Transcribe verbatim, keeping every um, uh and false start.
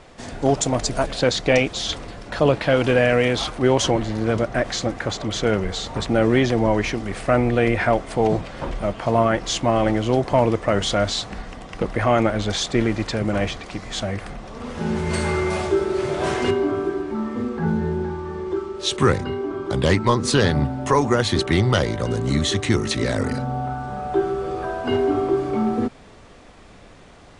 Automatic access gates, colour-coded areas. We also want to deliver excellent customer service. There's no reason why we shouldn't be friendly, helpful, uh, polite, smiling as all part of the process, but behind that is a steely determination to keep you safe. Spring, and eight months in, progress is being made on the new security area.